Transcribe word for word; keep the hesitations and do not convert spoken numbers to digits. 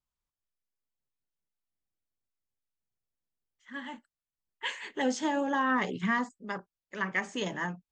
ใช่แล้วเชลล่ะอีกห้าแบบหลังเกษียณนะ